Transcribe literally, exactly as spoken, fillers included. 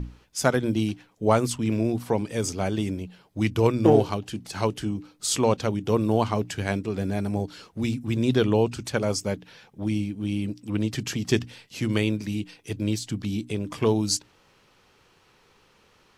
Suddenly, once we move from Ezlaleni, we don't know how to how to slaughter. We don't know how to handle an animal. We we need a law to tell us that we we we need to treat it humanely. It needs to be enclosed.